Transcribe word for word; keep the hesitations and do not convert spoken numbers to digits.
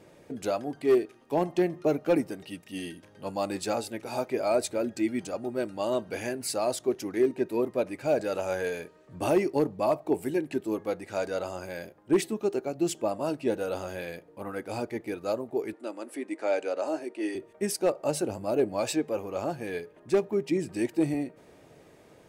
ड्रामों के कंटेंट पर कड़ी तनकीद की। नौमान एजाज ने कहा कि आजकल टीवी ड्रामों में माँ बहन सास को चुड़ैल के तौर पर दिखाया जा रहा है, भाई और बाप को विलन के तौर पर दिखाया जा रहा है, रिश्तों का तकद्दुस पामाल किया जा रहा है। उन्होंने कहा कि किरदारों को इतना मनफी दिखाया जा रहा है कि इसका असर हमारे मुआशरे पर हो रहा है। जब कोई चीज देखते हैं